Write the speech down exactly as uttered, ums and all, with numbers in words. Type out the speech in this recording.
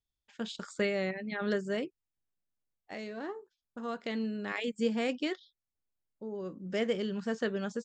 عارفة الشخصية يعني عاملة ازاي؟ ايوه. فهو كان عايز يهاجر، وبادئ المسلسل بأنه أساسا